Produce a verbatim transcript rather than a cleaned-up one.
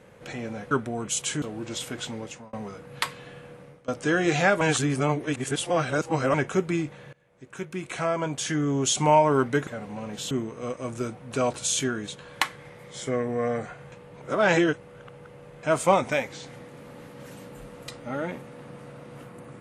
paying that boards too, so we're just fixing what's wrong with it. But there you have it. It could be, it could be common to smaller or bigger kind of money too, uh, of the Delta series. So, uh, I'm out here. Have fun. Thanks. All right.